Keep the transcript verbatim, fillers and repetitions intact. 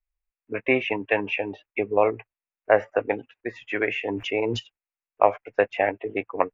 British intentions evolved as the military situation changed after the Chantilly Conference.